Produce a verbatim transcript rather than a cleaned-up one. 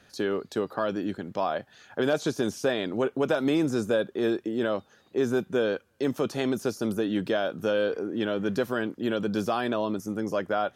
to to a car that you can buy. I mean, that's just insane. What what that means is that it, you know is that the infotainment systems that you get, the you know the different you know the design elements and things like that,